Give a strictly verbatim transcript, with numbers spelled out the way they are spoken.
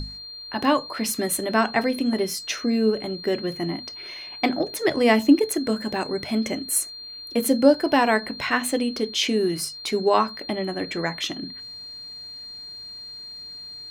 about Christmas and about everything that is true and good within it. And ultimately, I think it's a book about repentance. It's a book about our capacity to choose to walk in another direction.